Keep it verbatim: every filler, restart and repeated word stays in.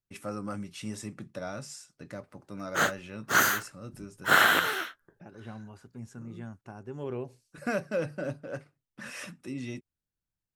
A gente faz uma marmitinha, sempre traz. Daqui a pouco tá na hora da janta. Meu Deus do céu. Cara, já almoça pensando em jantar, demorou. Tem jeito.